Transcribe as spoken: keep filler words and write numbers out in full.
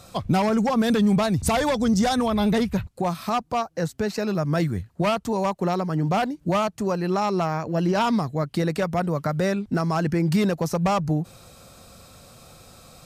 na walikuwa wameenda nyumbani. Sasa hivi wako njiani wanahangaika. Kwa hapa especially la Maiwe, watu hawakulala manyumbani, watu walilala waliama wakielekea pande wa Kabel na mahali pengine kwa sababu